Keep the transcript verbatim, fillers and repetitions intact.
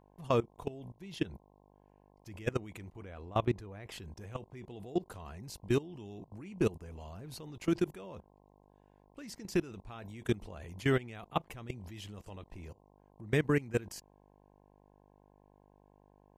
of hope called vision. Together we can put our love into action to help people of all kinds build or rebuild their lives on the truth of God. Please consider the part you can play during our upcoming Visionathon appeal, remembering that it's